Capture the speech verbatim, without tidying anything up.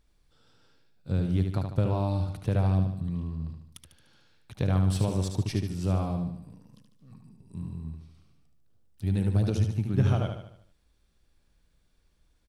Je kapela, která, která musela zaskočit za... Nevím, to řekni klidně.